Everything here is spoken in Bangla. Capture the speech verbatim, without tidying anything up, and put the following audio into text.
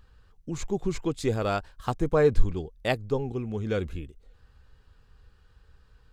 উস্কোখুস্কো চেহারা, হাতে পায়ে ধুলো, একদঙ্গল মহিলার ভিড়